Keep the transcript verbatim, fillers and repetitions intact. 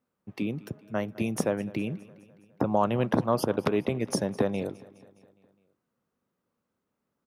nineteenth, nineteen seventeen, the monument is now celebrating its centennial.